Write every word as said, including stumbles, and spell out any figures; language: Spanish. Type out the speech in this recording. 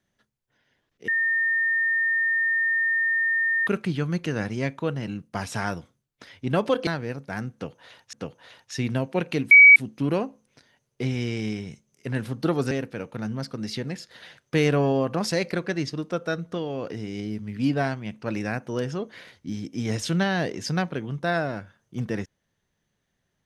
Eh, Creo que yo me quedaría con el pasado. Y no porque a ver tanto, esto, sino porque el futuro, eh, en el futuro pues ver, pero con las mismas condiciones. Pero no sé, creo que disfruto tanto eh, mi vida, mi actualidad, todo eso. Y, y es una, es una pregunta interesante.